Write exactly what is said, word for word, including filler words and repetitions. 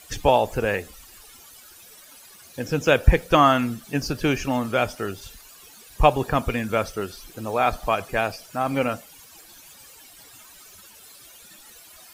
baseball today. And since I picked on institutional investors, public company investors in the last podcast, now I'm going to